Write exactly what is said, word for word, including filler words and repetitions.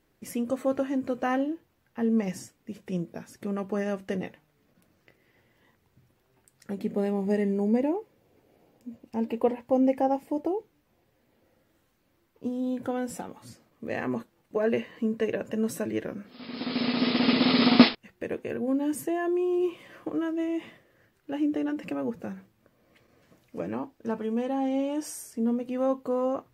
cinco fotos en total al mes distintas que uno puede obtener. Aquí podemos ver el número al que corresponde cada foto. Y comenzamos. Veamos cuáles integrantes nos salieron. Espero que alguna sea mi, una de las integrantes que me gustan. Bueno, la primera es, si no me equivoco,